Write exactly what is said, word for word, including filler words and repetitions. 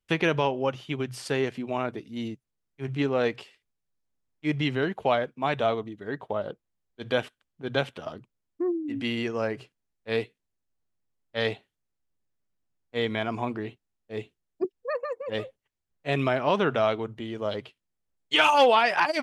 thinking about what he would say if he wanted to eat. He would be like, he would be very quiet. My dog would be very quiet. The deaf, the deaf dog. He'd be like, "Hey, hey, hey, man, I'm hungry. Hey, hey." And my other dog would be like, "Yo, I, I